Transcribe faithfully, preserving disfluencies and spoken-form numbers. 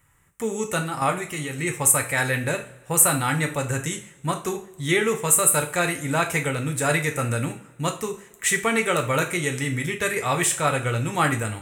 ಟಿಪ್ಪುವು ತನ್ನ ಆಳ್ವಿಕೆಯಲ್ಲಿ ಹೊಸ ಕ್ಯಾಲೆಂಡರ್, ಹೊಸ ನಾಣ್ಯ ಪದ್ಧತಿ ಮತ್ತು ಏಳು ಹೊಸ ಸರ್ಕಾರಿ ಇಲಾಖೆಗಳನ್ನು ಜಾರಿಗೆ ತಂದನು ಮತ್ತು ಕ್ಷಿಪಣಿಗಳ ಬಳಕೆಯಲ್ಲಿ ಮಿಲಿಟರಿ ಆವಿಷ್ಕಾರಗಳನ್ನು ಮಾಡಿದನು.